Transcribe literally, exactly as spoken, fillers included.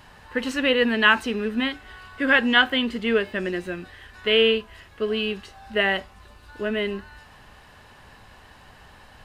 participated in the Nazi movement who had nothing to do with feminism. They believed that women